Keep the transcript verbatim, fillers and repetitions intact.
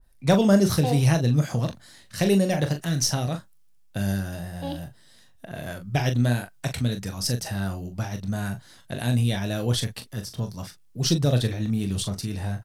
قبل ما ندخل في هذا المحور خلينا نعرف الآن سارة آه آه بعد ما أكملت دراستها وبعد ما الآن هي على وشك تتوظف، وش الدرجة العلمية اللي وصلتي لها